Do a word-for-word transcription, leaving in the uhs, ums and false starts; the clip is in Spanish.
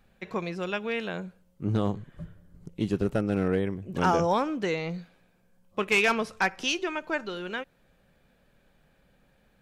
¿Te comí sola, abuela? No. Y yo tratando de no reírme. ¿A dónde? Porque, digamos, aquí yo me acuerdo de una...